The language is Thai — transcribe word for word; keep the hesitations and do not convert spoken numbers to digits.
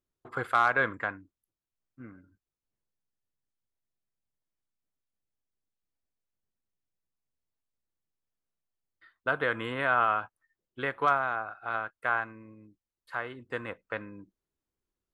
ไฟฟ้าด้วยเหมือนกันอืมแล้วเดี๋ยวนี้เอ่อเรียกว่าเอ่อการใช้อินเทอร์เน็ตเป็น